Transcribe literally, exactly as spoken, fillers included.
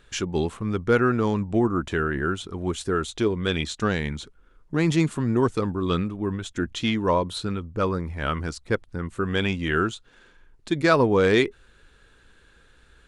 from the better-known Border Terriers, of which there are still many strains, ranging from Northumberland, where Mister T. Robson of Bellingham has kept them for many years, to Galloway,